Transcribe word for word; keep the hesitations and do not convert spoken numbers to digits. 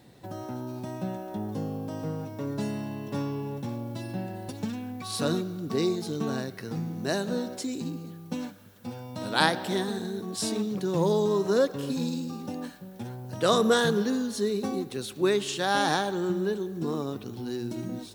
Some days are like a melody, but I can't seem to hold the key. I don't mind losing, just wish I had a little more to lose.